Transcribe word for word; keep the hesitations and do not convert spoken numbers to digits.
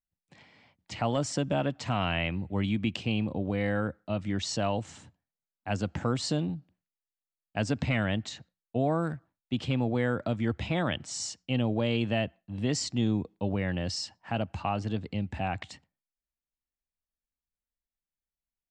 Tell us about a time where you became aware of yourself as a person, as a parent, or became aware of your parents in a way that this new awareness had a positive impact